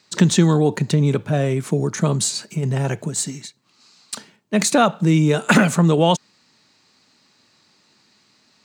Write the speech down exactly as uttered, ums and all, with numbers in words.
consumer will continue to pay for Trump's inadequacies. Next up, the uh, from the Wall Street